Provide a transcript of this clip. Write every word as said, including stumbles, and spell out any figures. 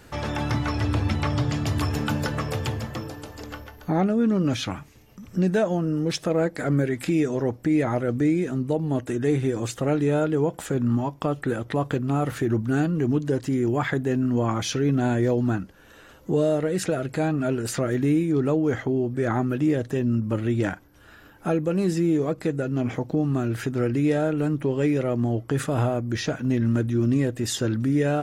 عناوين النشرة: نداء مشترك أمريكي أوروبي عربي انضمت إليه أستراليا لوقف مؤقت لإطلاق النار في لبنان لمدة واحد وعشرين يوما. ورئيس الأركان الإسرائيلي يلوح بعملية برية. البنيزي يؤكد أن الحكومة الفيدرالية لن تغير موقفها بشأن المديونية السلبية